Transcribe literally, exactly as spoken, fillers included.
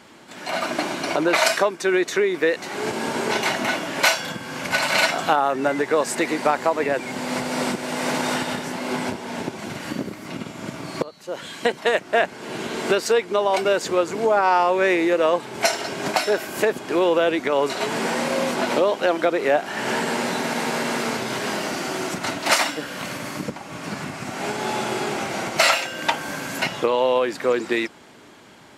and they come to retrieve it, and then they go stick it back on again. But uh, the signal on this was wowee, you know. fifty, oh, there it goes. Oh, they haven't got it yet. Oh, he's going deep.